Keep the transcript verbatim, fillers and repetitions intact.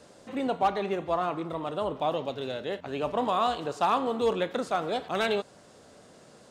எப்படி இந்த பாட்டு எழுதி போறான் அப்படின்ற மாதிரி தான் ஒரு பார்வை பார்த்துருக்காரு. அதுக்கப்புறமா இந்த சாங் வந்து ஒரு லெட்டர் சாங். ஆனா நீ